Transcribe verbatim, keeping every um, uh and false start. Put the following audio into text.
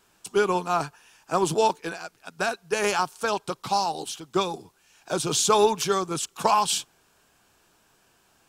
hospital, and I, I was walking. That day I felt the calls to go as a soldier of this cross.